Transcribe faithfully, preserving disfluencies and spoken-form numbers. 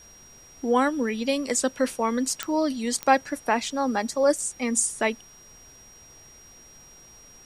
Warm reading is a performance tool used by professional mentalists and psychiatrists.